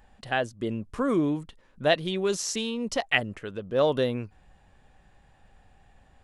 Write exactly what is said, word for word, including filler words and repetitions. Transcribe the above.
It has been proved that he was seen to enter the building.